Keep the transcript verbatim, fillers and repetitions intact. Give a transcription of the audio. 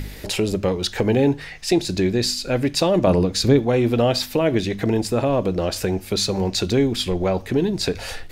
As the boat was coming in, it seems to do this every time by the looks of it. Wave a nice flag as you're coming into the harbour. Nice thing for someone to do, sort of welcoming into it.